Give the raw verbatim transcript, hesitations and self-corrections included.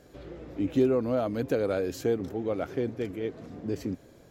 Y quiero nuevamente agradecer un poco a la gente que desinteresada.